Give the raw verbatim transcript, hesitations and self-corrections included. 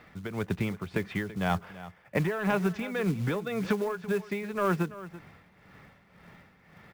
He's been with the team for six years now. And Darren, has the team been building towards this season, or is it